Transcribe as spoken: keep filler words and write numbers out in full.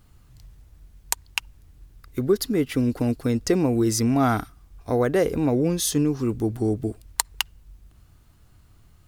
Ebotumi etwu nkonkwentam ma wezi mu a ɔwɔ dɛ ema wo nsu no huru bobobo.